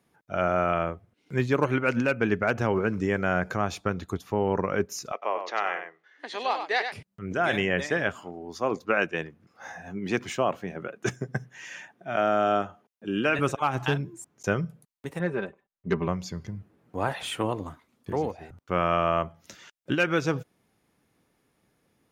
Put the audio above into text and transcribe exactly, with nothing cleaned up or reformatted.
آه نجي نروح لبعد اللعبة اللي بعدها، وعندي أنا كراش بانديكوت فور اتس about time. ما شاء الله مداك مداني يا شيخ، ووصلت بعد يعني مشيت مشوار فيها بعد. آه اللعبة صراحة سم متى نزلت؟ قبل أمس يمكن. وحش والله روح. فاللعبة سب